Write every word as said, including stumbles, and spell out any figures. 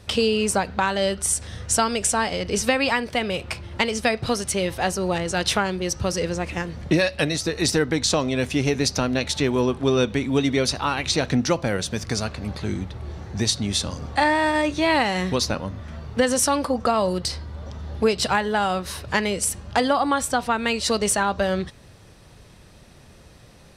keys, like ballads. So I'm excited. It's very anthemic and it's very positive, as always. I try and be as positive as I can. Yeah, and is there is there a big song? You know, if you're here this time next year, will will there be will you be able to say, oh, actually, I can drop Aerosmith because I can include this new song? Uh, yeah. What's that one? There's a song called Gold, which I love, and it's a lot of my stuff. I made sure this album